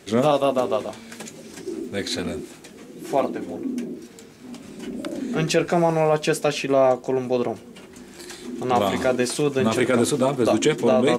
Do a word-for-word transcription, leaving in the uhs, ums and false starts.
Da, da, da, da, da. Excelent. Foarte bun. Încercăm anul acesta și la Columbodrom. În Africa da. de Sud. În Africa de Sud, da? Veți da, duce? Da, da,